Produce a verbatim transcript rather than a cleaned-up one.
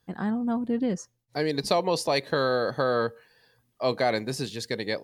and I don't know what it is. I mean, it's almost like her, her, oh God, and this is just going to get